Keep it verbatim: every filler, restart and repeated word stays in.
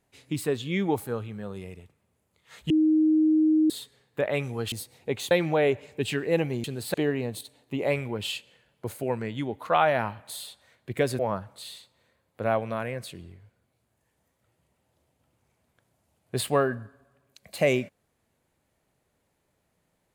He says, you will feel humiliated. You the anguish. The same way that your enemies experienced the anguish before me. You will cry out because of want, but I will not answer you. This word take